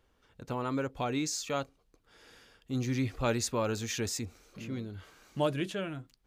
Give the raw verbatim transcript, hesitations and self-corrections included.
احتمالاً بره پاریس، شاید اینجوری پاریس به آرزوش رسید، کی میدونه. مادرید چرا نه؟